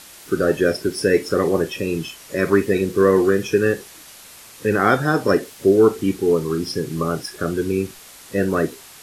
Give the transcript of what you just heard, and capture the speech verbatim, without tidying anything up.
for digestive sake, so I don't want to change everything and throw a wrench in it. And I've had like four people in recent months come to me and like